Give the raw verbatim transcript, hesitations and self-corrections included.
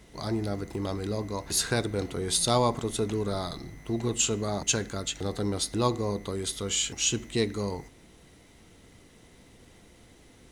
Ani nawet nie mamy logo. Z herbem to jest cała procedura, długo trzeba czekać, natomiast logo to jest coś szybkiego.